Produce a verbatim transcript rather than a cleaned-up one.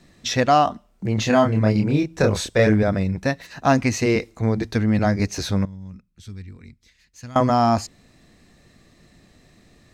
vincerà, vinceranno i Miami Heat, lo spero ovviamente, anche se, come ho detto prima, i Nuggets sono superiori. Sarà una